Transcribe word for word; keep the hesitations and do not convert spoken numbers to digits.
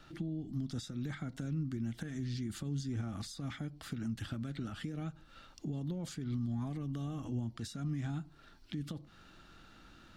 متسلحة بنتائج فوزها الساحق في الانتخابات الأخيرة وضعف المعارضة وانقسامها لتطبيق